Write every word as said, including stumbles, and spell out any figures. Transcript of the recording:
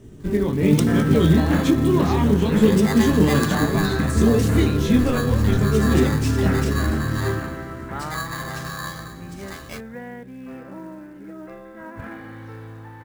Anteriormente, pelo título A nos Jogos Olímpicos de Londres, com participação efetiva da orquestra brasileira.